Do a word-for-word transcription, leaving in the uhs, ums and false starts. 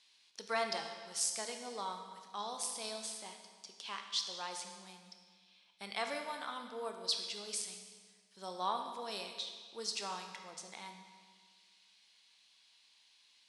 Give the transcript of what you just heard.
The Brenda was scudding along with all sails set to catch the rising wind, and everyone on board was rejoicing, for the long voyage was drawing towards an end.